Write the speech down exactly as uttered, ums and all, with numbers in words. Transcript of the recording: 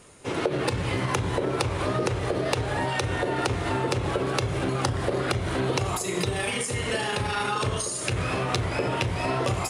Boxing Larry's in the house.